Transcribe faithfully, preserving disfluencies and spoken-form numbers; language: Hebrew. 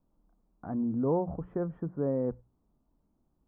אני לא חושב שזה